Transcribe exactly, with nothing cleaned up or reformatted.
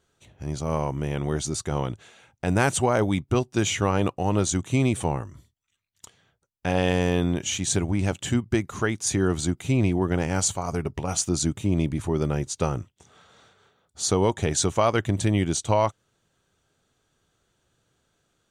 And he's, oh, man, where's this going? And that's why we built this shrine on a zucchini farm. And she said, we have two big crates here of zucchini. We're going to ask Father to bless the zucchini before the night's done. So, okay, so Father continued his talk.